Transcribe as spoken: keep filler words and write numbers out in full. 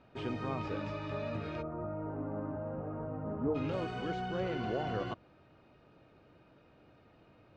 process. You'll note we're spraying water